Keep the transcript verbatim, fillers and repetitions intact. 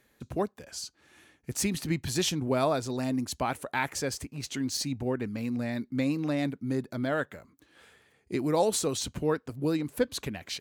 support this. It seems to be positioned well as a landing spot for access to eastern seaboard and mainland, mainland mid-America. It would also support the William Phipps connection,